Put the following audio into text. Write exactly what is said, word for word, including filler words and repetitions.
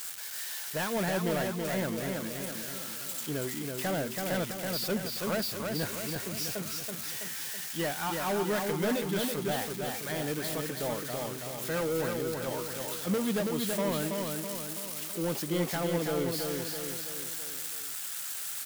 That one had me like, damn, damn, damn. You know, you know, kind of, kind of, kind of so depressing. You know, yeah, I, I would recommend it just for that. Man, it is fucking dark. Fair warning, it is dark. A movie that was fun. Once again, kind of one of those